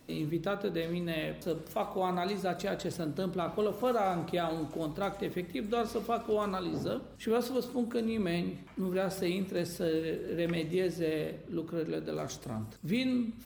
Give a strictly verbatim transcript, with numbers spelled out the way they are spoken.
invitată de mine să fac o analiză a ceea ce se întâmplă acolo, fără a încheia un contract efectiv, doar să fac o analiză. Și vreau să vă spun că nimeni nu vrea să intre să remedieze lucrările de la Strand. Vin